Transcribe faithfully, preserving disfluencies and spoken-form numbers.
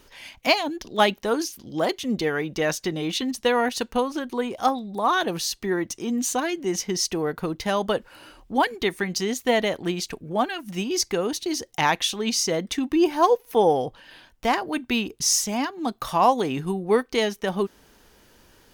And like those legendary destinations, there are supposedly a lot of spirits inside this historic hotel, but one difference is that at least one of these ghosts is actually said to be helpful. That would be Sam McCauley, who worked as the hotel